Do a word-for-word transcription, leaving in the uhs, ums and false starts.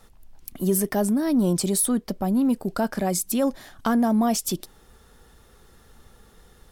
Языкознание интересует топонимику как раздел ономастики.